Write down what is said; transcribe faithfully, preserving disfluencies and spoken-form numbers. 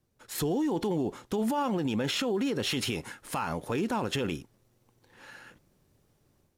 所有动物都忘了你们狩猎的事情，返回到了这里。